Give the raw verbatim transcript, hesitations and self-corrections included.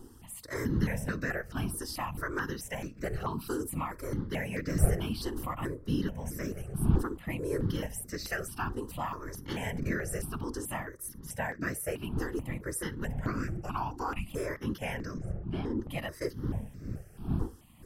And there's no better place to shop for Mother's Day than Whole Foods Market. They're your destination for unbeatable savings, from premium gifts to show-stopping flowers and irresistible desserts. Start by saving thirty-three percent with Prime on all body care and candles. Then get a fifty percent